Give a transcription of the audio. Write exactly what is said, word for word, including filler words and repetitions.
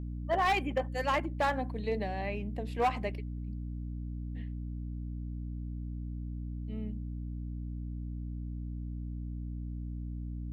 ده العادي، ده ده العادي بتاعنا كلنا، يعني انت مش لوحدك يعني. امم